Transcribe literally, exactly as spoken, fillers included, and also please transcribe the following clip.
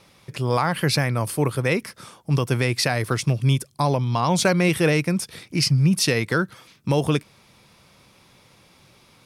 lager zijn dan vorige week, omdat de weekcijfers nog niet allemaal zijn meegerekend, is niet zeker. Mogelijk